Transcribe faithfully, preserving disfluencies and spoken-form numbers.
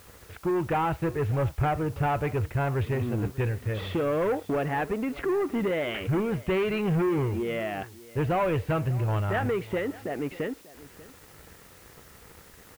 School gossip is the most popular topic of conversation mm. at the dinner table. So, what happened at school today? Who's dating who? Yeah. There's always something going on. That makes sense. That makes sense.